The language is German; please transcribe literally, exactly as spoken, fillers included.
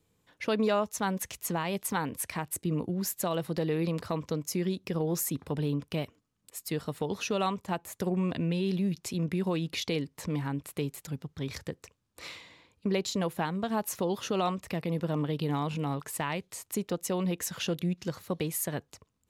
Schon im Jahr zweitausendzweiundzwanzig hat es beim Auszahlen der Löhne im Kanton Zürich grosse Probleme gegeben. Das Zürcher Volksschulamt hat darum mehr Leute im Büro eingestellt. Wir haben dort darüber berichtet. Im letzten November hat das Volksschulamt gegenüber dem Regionaljournal gesagt, die Situation hat sich schon deutlich verbessert.